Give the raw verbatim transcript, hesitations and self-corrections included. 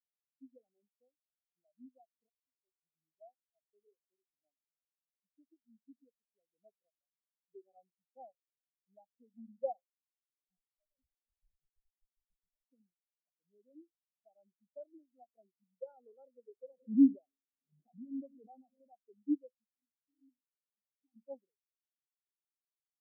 sigue la mente, la vida práctica y dignidad a todos los seres humanos. Y que ese principio socialdemócrata de garantizar la seguridad que mueren, garantizarles la tranquilidad a lo largo de toda su vida, sabiendo que van a ser atendidos y pobres.